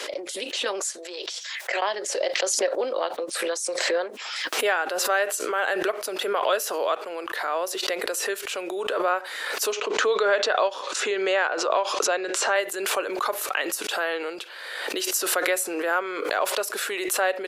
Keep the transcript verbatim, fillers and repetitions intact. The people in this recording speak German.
Entwicklungsweg gerade zu etwas mehr Unordnung zulassen führen. Ja, das war jetzt mal ein Blog zum Thema äußere Ordnung und Chaos. Ich denke, das hilft schon gut, aber zur Struktur gehört ja auch viel mehr, also auch seine Zeit sinnvoll im Kopf einzuteilen und nichts zu vergessen. Wir haben oft das Gefühl, die Zeit mit